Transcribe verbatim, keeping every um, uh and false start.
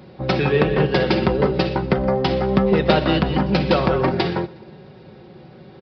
to live that love if I didn't, darling.